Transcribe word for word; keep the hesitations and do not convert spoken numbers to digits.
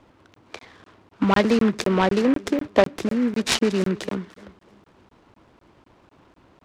Малинки, малинки, такие вечеринки.